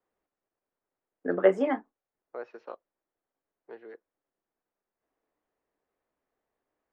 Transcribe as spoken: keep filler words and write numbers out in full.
Le Brésil? Ouais, c'est ça. Bien joué.